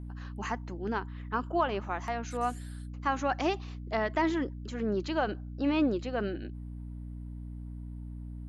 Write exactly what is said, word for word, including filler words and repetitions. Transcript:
我还读呢。然后过了一会儿，他又说，他又说，哎，呃，但是就是你这个，因为你这个。